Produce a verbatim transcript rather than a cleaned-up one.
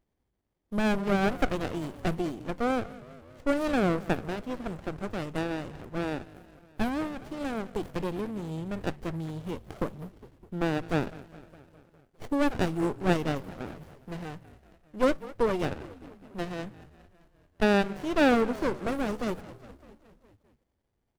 มองย้อนกลับไปในอดีตแล้วก็ช่วยให้เราสามารถที่ทำความเข้าใจได้ว่าอ้าวที่เราติดประเด็นเรื่องนี้มันอาจจะมีเหตุผลมาจากช่วงอายุวัยใดของเรานะคะยกตัวอย่างนะคะการที่เรารู้สึกไม่ไว้ใจ